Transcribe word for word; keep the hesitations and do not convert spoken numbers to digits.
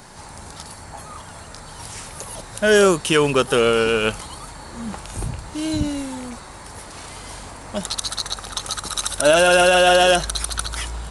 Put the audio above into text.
아유, 귀여운 것들. 아야야야야야야.